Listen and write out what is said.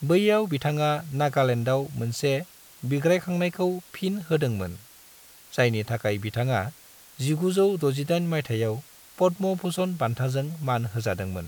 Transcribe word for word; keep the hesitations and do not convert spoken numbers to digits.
बैयाव बिथाङा नागालैंडआव मोनसे बिग्रायखांनायखौ फिन होदोंमोन, जायनि थाखाय बिथाङा जिगुजौ द'जिदाइन मायथाइयाव पद्म भूषण बान्थाजों मान होजादोंमोन।